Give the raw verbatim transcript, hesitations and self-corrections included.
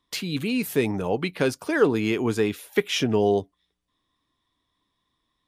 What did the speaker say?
T V thing, though, because clearly it was a fictional